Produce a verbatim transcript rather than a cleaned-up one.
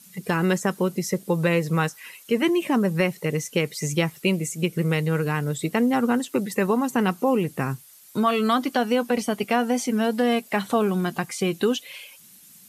μέσα από τις εκπομπές μας και δεν είχαμε δεύτερες σκέψεις για αυτήν τη συγκεκριμένη οργάνωση. Ήταν μια οργάνωση που εμπιστευόμασταν απόλυτα. Μόλον ότι τα δύο περιστατικά δεν συνδέονται καθόλου μεταξύ τους.